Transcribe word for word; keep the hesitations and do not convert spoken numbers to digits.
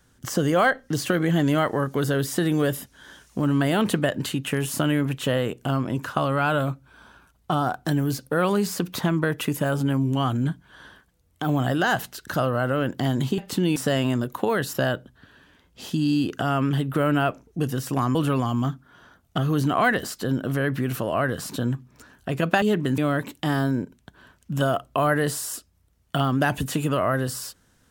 So the art, the story behind the artwork was I was sitting with one of my own Tibetan teachers, Sonny Rinpoche, um, in Colorado, uh, and it was early September two thousand one, and when I left Colorado, and, and he to me saying in the course that he um, had grown up with this Lama, older Lama, uh, who was an artist, and a very beautiful artist. And I got back, he had been to New York, and the artist, um, that particular artist,